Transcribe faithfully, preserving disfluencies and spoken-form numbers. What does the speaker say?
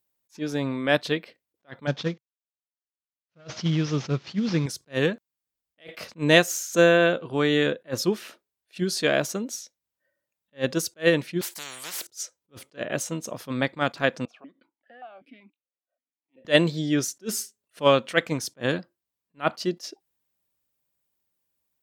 It's using magic, dark magic. First, he uses a fusing spell. Ek nesse roi esuf, fuse your essence. Uh, this spell infused the wisps with the essence of a magma titan's root. Yeah, okay. Then he used this for a tracking spell. Natit